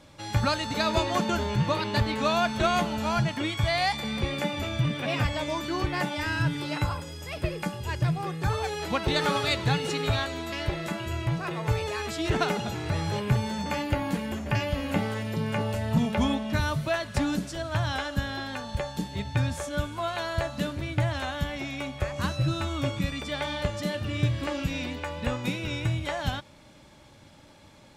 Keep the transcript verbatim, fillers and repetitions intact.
Bloli digawa mudun, bukan tadi godong, kone duite. Eh aja mudunan ya, biar. Aja mudun. Buat dia nawang edan sini kan. Siapa nawang edan? Sira. Ku buka baju celana, itu semua demi Nyai. Aku kerja jadi kuli demi Nyai.